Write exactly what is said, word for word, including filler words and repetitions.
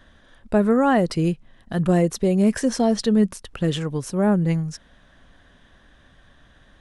by variety, and by its being exercised amidst pleasurable surroundings.